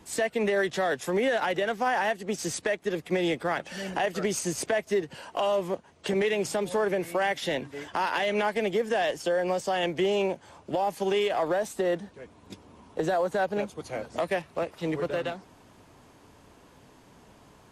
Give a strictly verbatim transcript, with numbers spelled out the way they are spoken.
secondary charge. For me to identify, I have to be suspected of committing a crime. I have to be suspected of committing some sort of infraction. I, I am not going to give that, sir, unless I am being lawfully arrested. Is that what's happening? That's what's happening. Okay. What? Can you We're put done. that down?